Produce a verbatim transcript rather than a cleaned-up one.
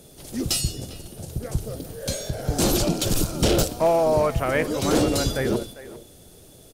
Oh, otra vez, comando noventa y dos.